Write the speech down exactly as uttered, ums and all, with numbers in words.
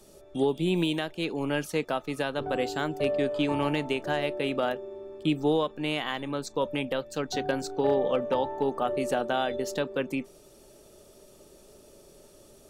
वो भी मीना के ओनर से काफ़ी ज़्यादा परेशान थे, क्योंकि उन्होंने देखा है कई बार कि वो अपने एनिमल्स को, अपने डक्स और चिकन्स को और डॉग को काफ़ी ज़्यादा डिस्टर्ब करती